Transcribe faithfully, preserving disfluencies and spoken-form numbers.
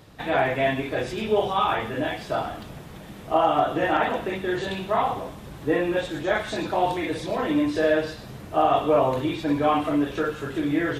guy again because he will hide the next time, uh, then I don't think there's any problem. Then Mister Jefferson calls me this morning and says, uh, well, he's been gone from the church for two years.